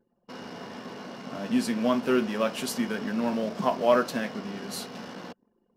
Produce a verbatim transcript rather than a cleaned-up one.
uh, using one-third the electricity that your normal hot water tank would use.